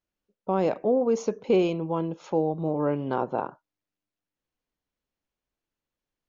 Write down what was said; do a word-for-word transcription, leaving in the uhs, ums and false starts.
By always appear in one form or another.